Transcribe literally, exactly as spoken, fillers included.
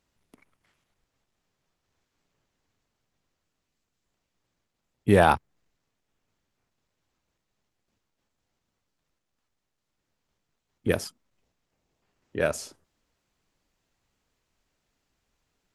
Yeah. Yes. Yes.